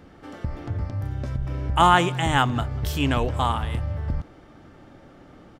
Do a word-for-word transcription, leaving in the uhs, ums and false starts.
I am Kino Eye.